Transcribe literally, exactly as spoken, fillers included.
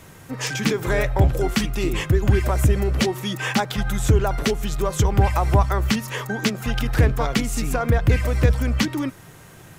Tu devrais en profiter, mais où est passé mon profit? À qui tout cela profite? Je dois sûrement avoir un fils ou une fille qui traîne par ici. Sa mère est peut-être une pute ou une...